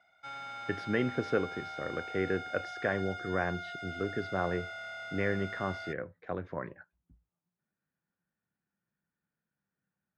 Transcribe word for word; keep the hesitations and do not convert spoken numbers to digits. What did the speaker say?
Its main facilities are located at Skywalker Ranch in Lucas Valley, near Nicasio, California.